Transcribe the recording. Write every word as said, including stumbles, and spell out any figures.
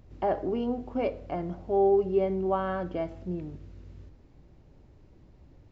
Edwin Koek and Ho Yen Wah Jesmine